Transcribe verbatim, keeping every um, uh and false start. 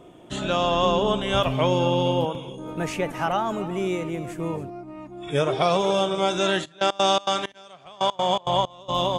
شلون يرحون مشية حرام بليل يمشون يرحون ما ادري شلون يرحون